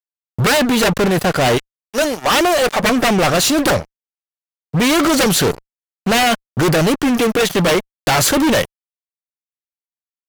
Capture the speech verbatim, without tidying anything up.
बे बिजाबफोरनि थाखाय नों मानो एफाबां दाम लागासिनो दं? बेयो गोजामसो ना गोदानै प्रिन्टिं प्रेसनिफ्राय दासो फैनाय?